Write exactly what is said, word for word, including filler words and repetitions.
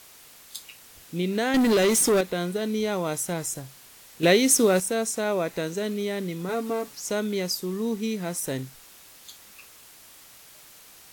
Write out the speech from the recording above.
Ni nani rais wa Tanzania wa sasa? Rais wa sasa wa Tanzania ni Mama Samia Suluhu Hassan.